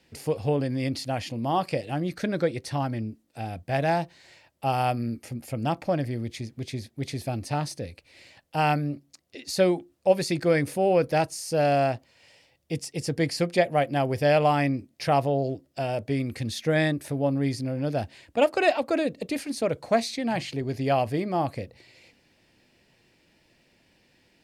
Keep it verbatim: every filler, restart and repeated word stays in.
foothold in the international market. I mean, you couldn't have got your timing uh, better um, from from that point of view, which is which is which is fantastic. Um, so obviously, going forward, that's uh, it's it's a big subject right now with airline travel uh, being constrained for one reason or another. But I've got a, I've got a, a different sort of question actually with the R V market.